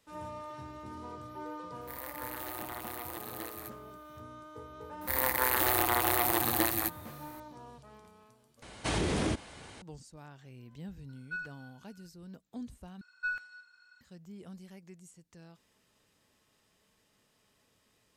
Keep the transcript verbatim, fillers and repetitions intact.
Bonsoir et bienvenue dans Radio Zone Ondes Femmes, mercredi en direct de dix-sept heures.